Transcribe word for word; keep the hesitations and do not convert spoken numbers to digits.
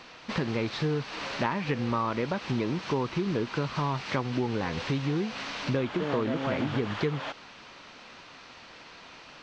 Thần ngày xưa đã rình mò để bắt những cô thiếu nữ cơ ho trong buôn làng phía dưới, nơi chúng tôi lúc nãy dừng chân.